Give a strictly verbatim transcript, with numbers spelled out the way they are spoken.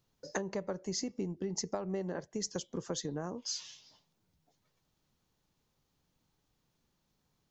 En què participin principalment artistes professionals.